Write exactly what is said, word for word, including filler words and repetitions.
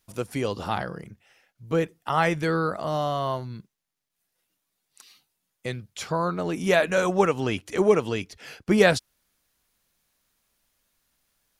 the field hiring, but either um, internally, yeah, no, it would have leaked. It would have leaked. But yes.